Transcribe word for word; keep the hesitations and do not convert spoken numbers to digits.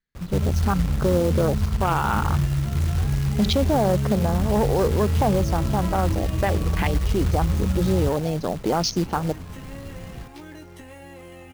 我觉得唱歌的话，我觉得可能我我我突然有想象到在在舞台剧这样子，就是有那种比较西方的